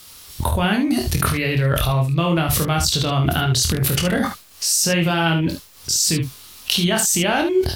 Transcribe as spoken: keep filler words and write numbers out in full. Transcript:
Huang, the creator of Mona for Mastodon and Spring for Twitter. Sevan Sukiasian,